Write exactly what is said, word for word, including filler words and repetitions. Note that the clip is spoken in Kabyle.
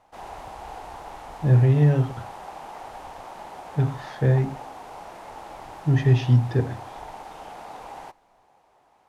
Riɣ akeffay n ucacid.